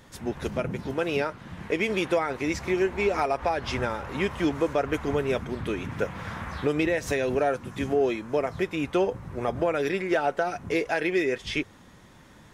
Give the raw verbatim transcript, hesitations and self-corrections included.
Facebook Barbecue e vi invito anche ad iscrivervi alla pagina YouTube barbecumania punto it. Non mi resta che augurare a tutti voi buon appetito, una buona grigliata e arrivederci.